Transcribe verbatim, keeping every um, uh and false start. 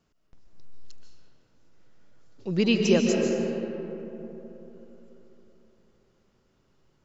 Убери текст.